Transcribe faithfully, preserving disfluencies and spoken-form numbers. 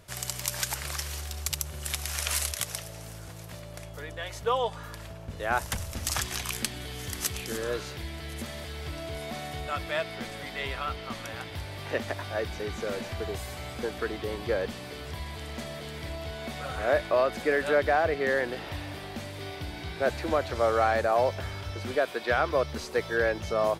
Pretty nice doe. Yeah, sure is. Not bad for a three-day hunt on that. I'd say so. It's pretty, it's been pretty dang good. All right, well, let's get our jug out of here, and not too much of a ride out because we got the John boat to sticker in, so